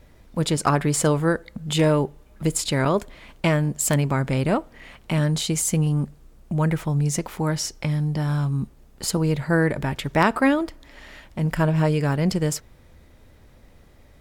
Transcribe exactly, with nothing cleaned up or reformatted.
which is Audrey Silver, Joe Fitzgerald, and Sonny Barbado. And she's singing wonderful music for us. And um, so we had heard about your background and kind of how you got into this.